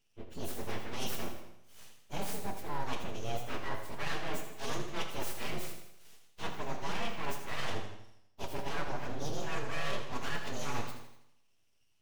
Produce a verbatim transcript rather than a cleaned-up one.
piece of information. This is a tool that can be used by both survivors and practitioners, and for the very first time, it's available immediately online without any edit.